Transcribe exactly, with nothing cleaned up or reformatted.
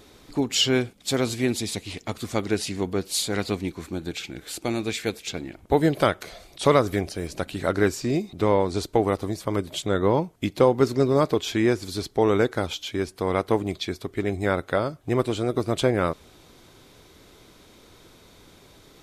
Czy coraz więcej jest takich aktów agresji wobec ratowników medycznych? Z Pana doświadczenia. Powiem tak, coraz więcej jest takich agresji do zespołu ratownictwa medycznego i to bez względu na to, czy jest w zespole lekarz, czy jest to ratownik, czy jest to pielęgniarka, nie ma to żadnego znaczenia.